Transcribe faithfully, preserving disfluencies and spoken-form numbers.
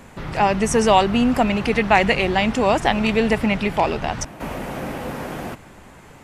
Uh, this has all been communicated by the airline to us, and we will definitely follow that.